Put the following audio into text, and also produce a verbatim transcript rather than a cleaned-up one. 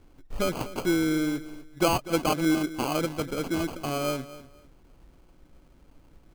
push to stop the government out of the business of